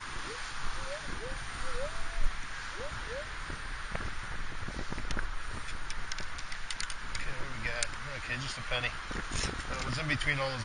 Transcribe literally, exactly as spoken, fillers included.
Okay, just a penny. Uh, it was in between all those